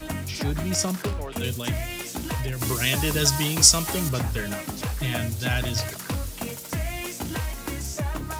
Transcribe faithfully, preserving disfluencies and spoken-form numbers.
should be something, or they're like they're branded as being something, but they're not, and that is good.